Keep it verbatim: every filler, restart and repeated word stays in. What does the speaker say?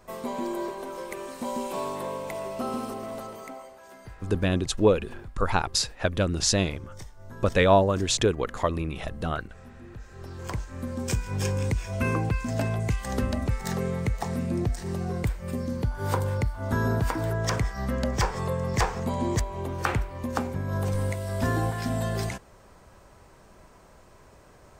The bandits would, perhaps, have done the same, but they all understood what Carlini had done.